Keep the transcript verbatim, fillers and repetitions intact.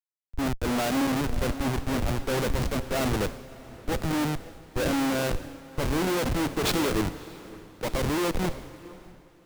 المعنى يفضل فيه الدولة فصلا كاملة. أؤمن بأن حريتي كشيعي وحريتي